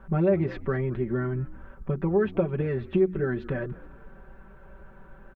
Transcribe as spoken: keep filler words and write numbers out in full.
My leg is sprained, he groaned, but the worst of it is Jupiter is dead.